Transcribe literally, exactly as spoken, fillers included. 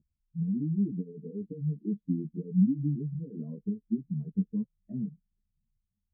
Many users also have issues when using a hair router with Microsoft Edge.